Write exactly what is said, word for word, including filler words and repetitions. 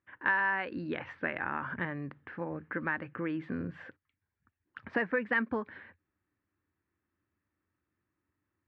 Uh, yes, they are, and for dramatic reasons. So, for example,